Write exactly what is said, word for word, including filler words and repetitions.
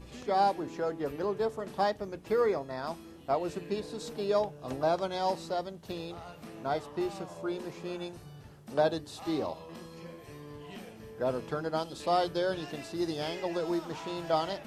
Shop, we've showed you a little different type of material now. That was a piece of steel, eleven L seventeen, nice piece of free machining leaded steel. Got to turn it on the side there, and you can see the angle that we've machined on it.